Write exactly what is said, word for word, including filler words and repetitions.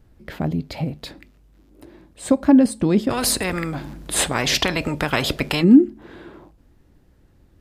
Qualität. So kann es durchaus im zweistelligen Bereich beginnen